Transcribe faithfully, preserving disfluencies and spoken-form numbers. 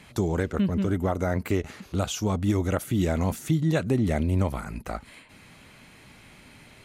attore per quanto mm-hmm. riguarda anche la sua biografia, no? Figlia degli anni novanta.